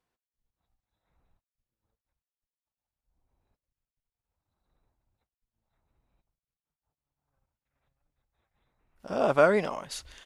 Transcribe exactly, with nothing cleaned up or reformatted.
Ah, very nice.